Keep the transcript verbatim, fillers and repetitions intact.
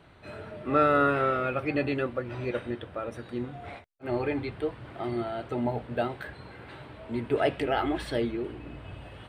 malaki na din ang paghihirap nito para sa team. Panoorin dito ang uh, tomahawk dunk ni Dwight Ramos sa iyo.